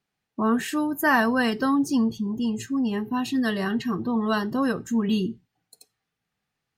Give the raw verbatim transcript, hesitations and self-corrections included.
王叔在为东晋平定初年发生的两场动乱都有助力。